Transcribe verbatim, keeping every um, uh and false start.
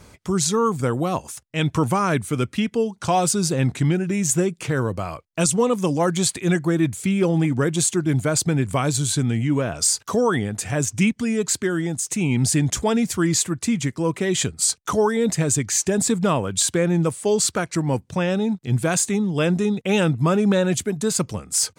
preserve their wealth, and provide for the people, causes, and communities they care about. As one of the largest integrated fee-only registered investment advisors in the U S, Corient has deeply experienced teams in twenty-three strategic locations. Corient has extensive knowledge spanning the full spectrum of planning, investing, lending, and money management disciplines.